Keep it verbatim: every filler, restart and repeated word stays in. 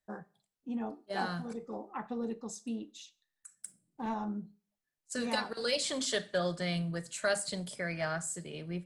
Or, you know, yeah. our political, our political speech. Um, so we've yeah. got relationship building with trust and curiosity. We've